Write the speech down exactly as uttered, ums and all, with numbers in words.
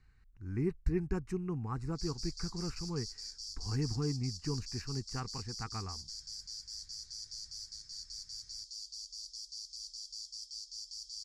Late ট্রেনটার জন্য মাঝরাতে অপেক্ষা করার সময় ভয়ে ভয়ে নির্জন স্টেশনের চারপাশে তাকালাম।